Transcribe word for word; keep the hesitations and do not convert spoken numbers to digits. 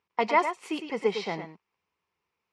Adjust seat position.